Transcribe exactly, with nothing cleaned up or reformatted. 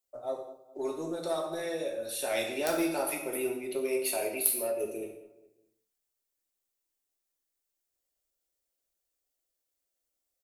अब उर्दू में तो आपने शायरियाँ भी काफी पढ़ी होंगी, तो वे एक शायरी सुना देते।